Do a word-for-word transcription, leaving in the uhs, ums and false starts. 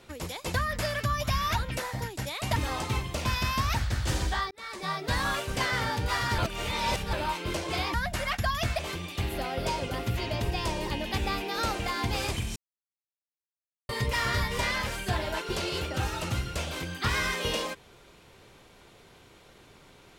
こいで、どんずるこいで、どんずるこいで、バナナの皮を転んで、どんずらこいで、それはすべてあの方のためなら、それはきっと愛。